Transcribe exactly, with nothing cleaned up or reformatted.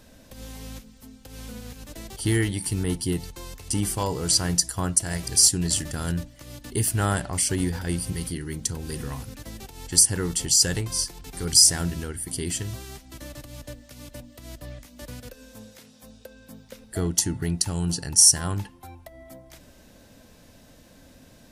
Here you can make it default or assigned to contact as soon as you're done. If not, I'll show you how you can make it your ringtone later on. Just head over to your settings, go to sound and notification, go to ringtones and sound,